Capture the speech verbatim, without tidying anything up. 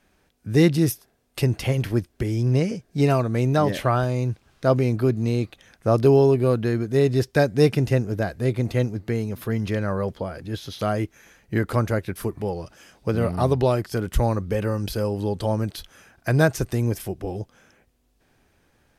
they're just content with being there. You know what I mean? They'll yeah. train. They'll be in good nick. They'll do all they got to do, but they're just that they're content with that. They're content with being a fringe N R L player, just to say you're a contracted footballer. Where there mm. are other blokes that are trying to better themselves all the time. It's, and that's the thing with football.